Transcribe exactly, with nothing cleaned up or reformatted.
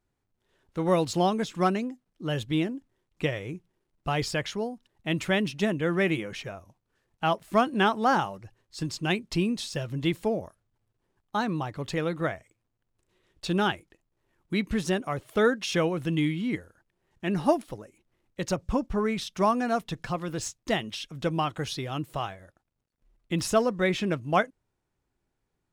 The world's longest-running lesbian, gay, bisexual, and transgender radio show, out front and out loud since nineteen seventy-four. I'm Michael Taylor Gray. Tonight, we present our third show of the new year, and hopefully it's a potpourri strong enough to cover the stench of democracy on fire. In celebration of Martin